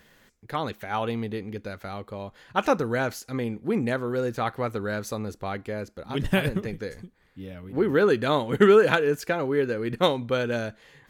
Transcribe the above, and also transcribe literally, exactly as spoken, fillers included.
Conley fouled him. He didn't get that foul call. I thought the refs, I mean, we never really talk about the refs on this podcast, but I, I didn't think that. Yeah, we, we really don't. We really, it's kind of weird that we don't, but uh,